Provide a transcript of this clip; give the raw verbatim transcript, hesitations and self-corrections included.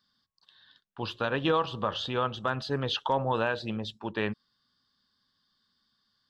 Posteriors versions van ser més còmodes i més potents.